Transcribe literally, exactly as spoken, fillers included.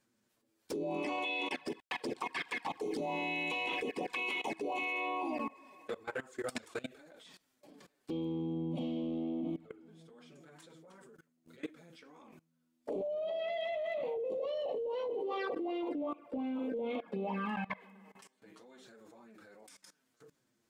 Don't matter if you're on the clean patch. Go to the distortion patches, whatever. Any patch you're on. So you always have a volume pedal.